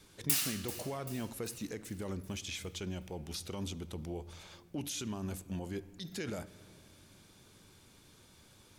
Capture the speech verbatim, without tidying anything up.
technicznej dokładnie o kwestii ekwiwalentności świadczenia po obu stron, żeby to było utrzymane w umowie i tyle.